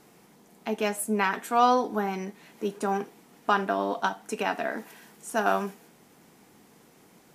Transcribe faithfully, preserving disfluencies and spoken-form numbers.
I guess, natural when they don't bundle up together. So